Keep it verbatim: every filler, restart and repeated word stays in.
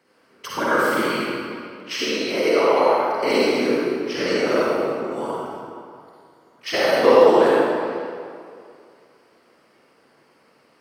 Twitter feed, G A R A U J O one. Chad Local.